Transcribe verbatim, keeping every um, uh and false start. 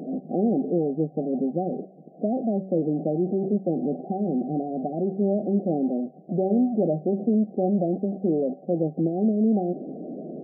and irresistible desserts. Start by saving thirty-three percent with time on our body care and candles. Then get a fifteen slim bunch of tulips for just nine ninety-nine.